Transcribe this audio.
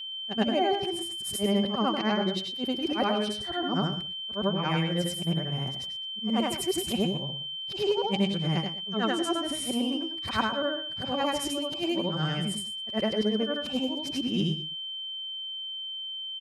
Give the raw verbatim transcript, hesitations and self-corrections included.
Americans spend on average fifty dollars per month for wireless internet. Next is cable. Cable internet comes on the same copper coaxial cable lines that deliver cable T V.